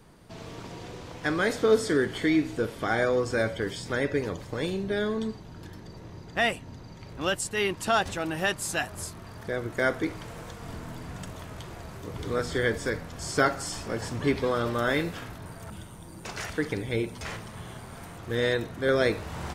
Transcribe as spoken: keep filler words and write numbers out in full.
Am I supposed to retrieve the files after sniping a plane down? Hey, and let's stay in touch on the headsets. Copy, copy. Unless your headset sucks, like some people online. Freaking hate. Man, they're like